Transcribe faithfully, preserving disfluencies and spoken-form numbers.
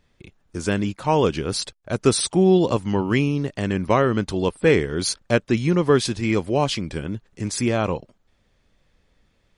is an ecologist at the School of Marine and Environmental Affairs at the University of Washington in Seattle.